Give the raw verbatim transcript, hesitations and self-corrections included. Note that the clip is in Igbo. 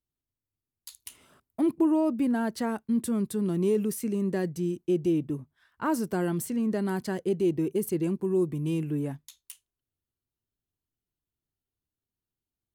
Mkpụrụ obi na-acha ntụ ntụ nọ n'elu silinda dị edo edo. Azụtara m silinda na-acha edo edo esere mkpụrụ obi n'elu ya.